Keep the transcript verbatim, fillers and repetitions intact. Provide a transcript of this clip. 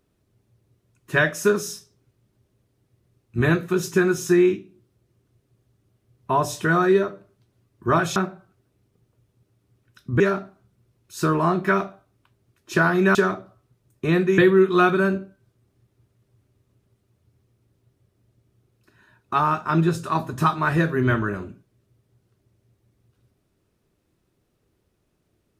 Texas, Memphis, Tennessee, Australia, Russia, India, Sri Lanka, China, India, Beirut, Lebanon. Uh, I'm just off the top of my head remembering them.